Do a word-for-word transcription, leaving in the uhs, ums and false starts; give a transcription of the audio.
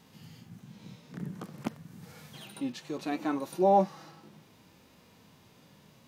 Huge fuel tank onto the floor.